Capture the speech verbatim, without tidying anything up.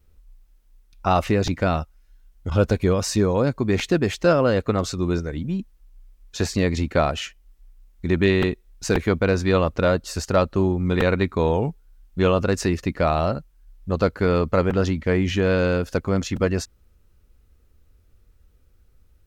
A Afia říká, no hele, tak jo, asi jo, jako běžte, běžte, ale jako nám se to vůbec nelíbí. Přesně jak říkáš. Kdyby Sergio Pérez vyjel na trať se ztrátou miliardy kol, vyjel na trať safety car, no tak pravidla říkají, že v takovém případě